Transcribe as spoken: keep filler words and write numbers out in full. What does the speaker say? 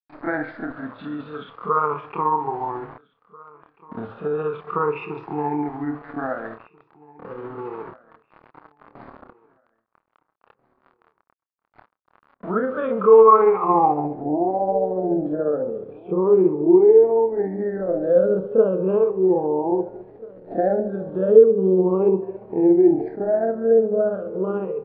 Blessed be Jesus Christ our Lord. In His precious name we pray. Amen. We've been going on a long journey. Started way over here on the other side of that wall, came to day one, and have been traveling like, like